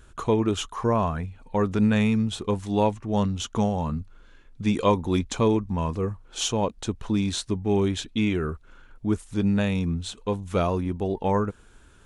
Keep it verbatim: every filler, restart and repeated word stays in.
Coda's cry are the names of loved ones gone. The ugly toad mother sought to please the boy's ear with the names of valuable articles.